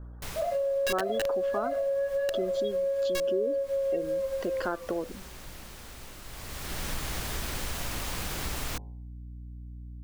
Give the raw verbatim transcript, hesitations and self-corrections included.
Maili Kofta, Kimchi Jjigae, and Tekkadon.